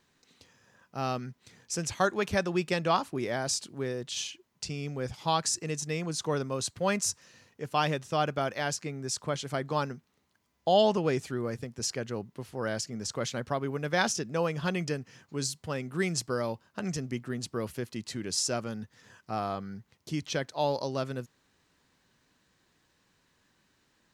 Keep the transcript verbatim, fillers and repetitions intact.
Um, since Hartwick had the weekend off, we asked which team with Hawks in its name would score the most points. If I had thought about asking this question, if I'd gone all the way through, I think, the schedule before asking this question, I probably wouldn't have asked it, knowing Huntington was playing Greensboro. Huntington beat Greensboro fifty-two to seven. Um, Keith checked all eleven of